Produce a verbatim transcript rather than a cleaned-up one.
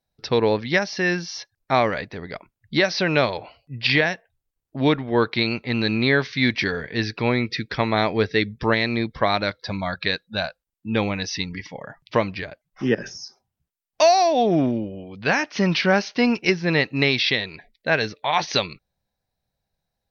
Total of yeses. All right, there we go. Yes or no? Jet Woodworking in the near future is going to come out with a brand new product to market that no one has seen before from Jet. Yes. Oh, that's interesting, isn't it, Nation? That is awesome.